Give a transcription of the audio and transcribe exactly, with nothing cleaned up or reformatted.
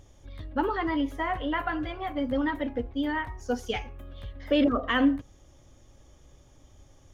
Vamos a analizar la pandemia desde una perspectiva social, pero antes